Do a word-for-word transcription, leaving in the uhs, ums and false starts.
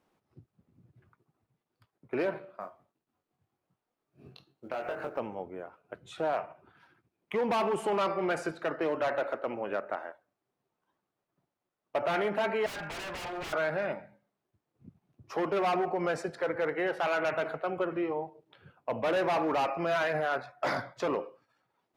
Clear? हाँ, data खत्म हो गया। अच्छा, क्यों बाबू सोना को मैसेज करते हो डाटा खत्म हो जाता है? पता नहीं था कि आज बड़े बाबू आ रहे हैं, छोटे बाबू को मैसेज कर करके सारा डाटा खत्म कर दिए हो, और बड़े बाबू रात में आए हैं आज। चलो